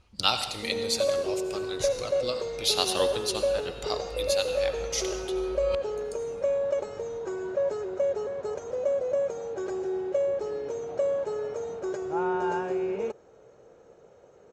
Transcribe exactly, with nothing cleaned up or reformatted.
Nach dem Ende seiner Laufbahn als Sportler besaß Robinson einen Pub in seiner Heimatstadt.